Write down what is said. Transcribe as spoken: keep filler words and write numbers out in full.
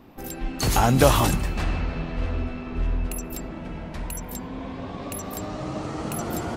On the hunt.